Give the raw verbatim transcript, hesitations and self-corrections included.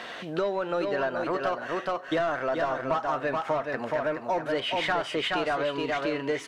două noi de la Naruto, iar la Dark avem foarte multe, avem optzeci și șase știri, avem știri despre